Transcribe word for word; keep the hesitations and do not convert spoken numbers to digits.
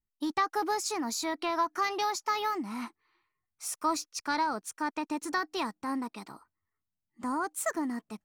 委託物資の集計が完了したよね。少し力を使って手伝ってやったんだけど、どう償って